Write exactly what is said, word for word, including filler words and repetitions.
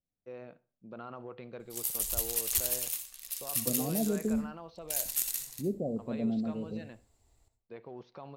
बनाना boating करके कुछ होता है, वो होता है। तो आपको जो बनाना एंजॉय बोटिंग करना है ना वो सब है। ये क्या हाँ होता है भाई, बनाना उसका मुझे बोटिंग? ना देखो, उसका